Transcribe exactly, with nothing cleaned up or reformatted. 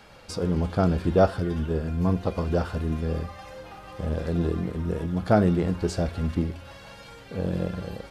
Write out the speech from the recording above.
أنه مكانه في داخل المنطقة وداخل المكان اللي أنت ساكن فيه.